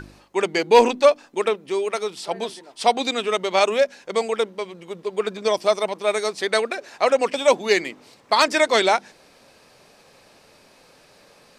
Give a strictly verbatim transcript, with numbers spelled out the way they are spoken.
गोटे व्यवहृत गोटे जो गोटा सब सबुदिन जो व्यवहार हुए और गोटे गोटे जिन रथयात्रा पत्र से गोटे गोटे मोटे जो हुए पाँच कहला